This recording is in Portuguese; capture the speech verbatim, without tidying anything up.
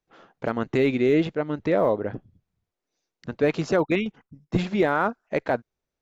para manter a igreja e para manter a obra. Tanto é que se alguém desviar, é cadeia.